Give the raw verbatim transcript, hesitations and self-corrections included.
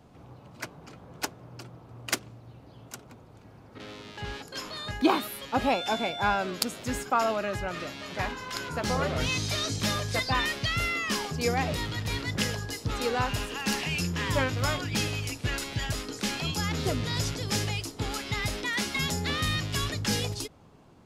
Yes! Okay, okay, um, just, just follow what it is what I'm doing, okay? Step forward, step back, to your right, to your left, turn to the right.